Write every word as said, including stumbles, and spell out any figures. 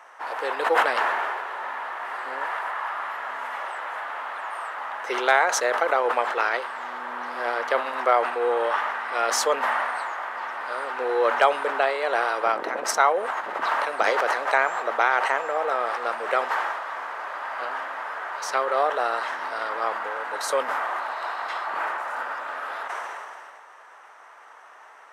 ở bên nước út này. Đó. Thì lá sẽ bắt đầu mọc lại à, trong vào mùa à, xuân. Đó, mùa đông bên đây là vào tháng sáu, tháng bảy và tháng tám, là ba tháng đó là, là mùa đông. Đó. Sau đó là à, vào mùa, mùa xuân.